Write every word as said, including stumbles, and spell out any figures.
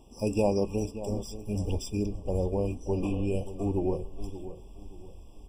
Hallado restos en Brasil, Paraguay, Bolivia, Uruguay.